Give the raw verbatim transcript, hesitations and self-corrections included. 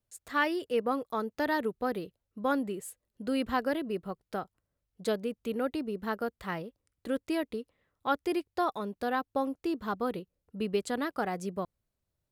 ସ୍ଥାୟୀ ଏବଂ ଅନ୍ତରା ରୂପରେ ବନ୍ଦିଶ୍ ଦୁଇ ଭାଗରେ ବିଭକ୍ତ, ଯଦି ତିନୋଟି ବିଭାଗ ଥାଏ, ତୃତୀୟଟି ଅତିରିକ୍ତ ଅନ୍ତରା ପଂକ୍ତି ଭାବରେ ବିବେଚନା କରାଯିବ ।